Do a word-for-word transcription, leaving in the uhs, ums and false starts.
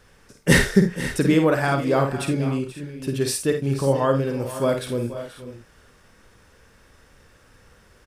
to be able to have the opportunity to just stick Mecole Hardman in the flex when